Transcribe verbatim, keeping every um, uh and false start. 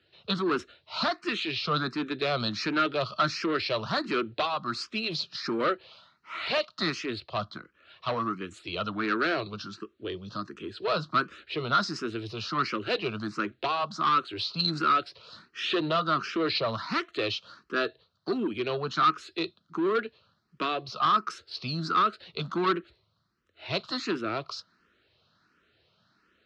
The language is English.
If it was Hetish's shore that did the damage, Shenagach Ashur Shel Hedyot, Bob or Steve's shore, Hektish is Potter. However, if it's the other way around, which is the way we thought the case was, but Shimon Asi says if it's a shore Shel Hedyot, if it's like Bob's ox or Steve's ox, Shenagach Shore Shel Hektish, that, ooh, you know which ox it gored? Bob's ox, Steve's ox, it gored Hektish's ox.